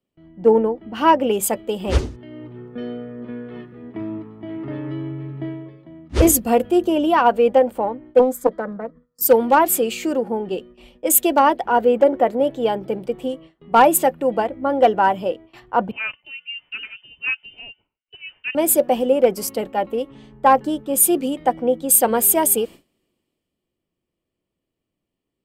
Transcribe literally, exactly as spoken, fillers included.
दोनों भाग ले सकते हैं। इस भर्ती के लिए आवेदन फॉर्म तेईस सितंबर सोमवार से शुरू होंगे। इसके बाद आवेदन करने की अंतिम तिथि बाईस अक्टूबर मंगलवार है। अब समय से पहले रजिस्टर कर दें ताकि किसी भी तकनीकी समस्या से